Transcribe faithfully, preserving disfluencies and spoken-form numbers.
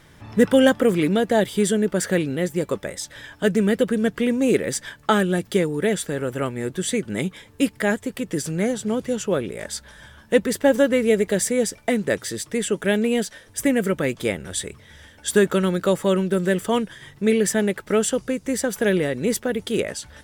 Με πολλά προβλήματα αρχίζουν οι πασχαλινές διακοπές. Αντιμέτωποι με πλημμύρες αλλά και ουρές στο αεροδρόμιο του Σίδνεϊ, οι κάτοικοι της Νέας Νότιας Ουαλίας. Επισπεύδονται οι διαδικασίες ένταξης της Ουκρανίας στην Ευρωπαϊκή Ένωση. Στο Οικονομικό Φόρουμ των Δελφών μίλησαν εκπρόσωποι της Αυστραλιανής παροικίας.